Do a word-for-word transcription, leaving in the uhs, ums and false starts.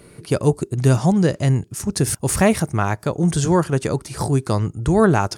je ook de handen en voeten vrij gaat maken om te zorgen dat je ook die groei kan door laten